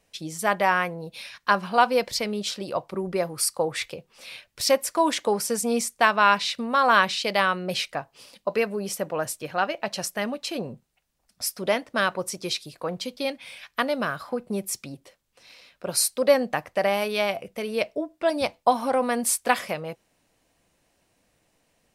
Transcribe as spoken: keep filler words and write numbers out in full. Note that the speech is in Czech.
zadání a v hlavě přemýšlí o průběhu zkoušky. Před zkouškou se z něj stává malá šedá myška. Objevují se bolesti hlavy a časté močení. Student má pocit těžkých končetin a nemá chuť nic pít. Pro studenta, které je, který je úplně ohromen strachem, je